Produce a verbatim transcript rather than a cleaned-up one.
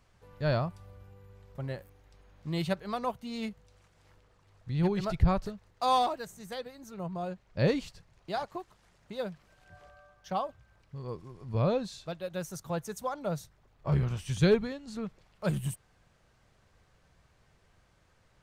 Ja, ja. Von der... Nee, ich habe immer noch die... Wie hole ich die Karte? Oh, das ist dieselbe Insel nochmal. Echt? Ja, guck. Hier. Schau. Was? Weil da, da ist das Kreuz jetzt woanders. Ah ja, das ist dieselbe Insel. Also das